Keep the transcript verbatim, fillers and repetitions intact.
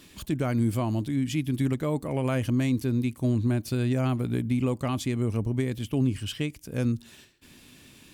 Wat u daar nu van? Want u ziet natuurlijk ook allerlei gemeenten die komt met... Uh, ja, die locatie hebben we geprobeerd, is toch niet geschikt. En